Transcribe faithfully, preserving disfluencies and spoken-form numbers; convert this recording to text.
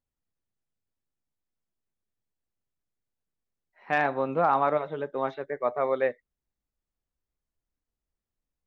হ্যাঁ বন্ধু, আমারও আসলে তোমার সাথে কথা বলে